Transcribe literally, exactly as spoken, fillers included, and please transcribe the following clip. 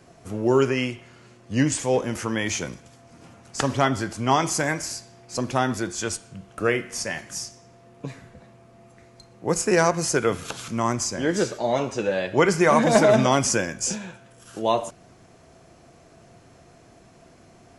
worthy, useful information. Sometimes it's nonsense, sometimes it's just great sense. What's the opposite of nonsense? You're just on today. What is the opposite of nonsense? Lots.